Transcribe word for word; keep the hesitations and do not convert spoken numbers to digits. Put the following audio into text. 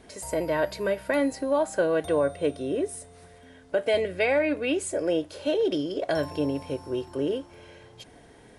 to send out to my friends who also adore piggies. But then very recently, Katie of Guinea Pig Weekly